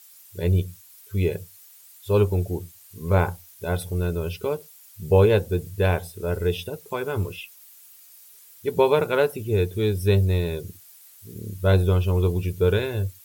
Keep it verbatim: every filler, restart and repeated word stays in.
یعنی توی سوال کنکور و درس خوندن دانشگاه باید به درس و رشتت پایبند باشی. یه باور غلطی که توی ذهن بعضی دانش آموزا وجود داره